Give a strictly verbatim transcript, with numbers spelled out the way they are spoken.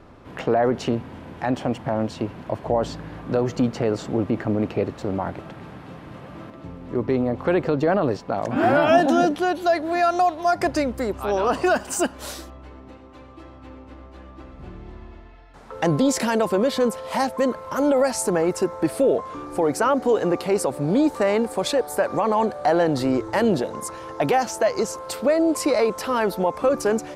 clarity and transparency. Of course, those details will be communicated to the market. You're being a critical journalist now. Uh, it's, it's like we are not marketing people. And these kind of emissions have been underestimated before. For example, in the case of methane for ships that run on L N G engines, a gas that is twenty-eight times more potent